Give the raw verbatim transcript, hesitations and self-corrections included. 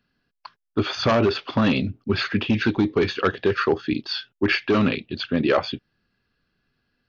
The facade is plain, with strategically placed architectural feats, which donate its grandiosity.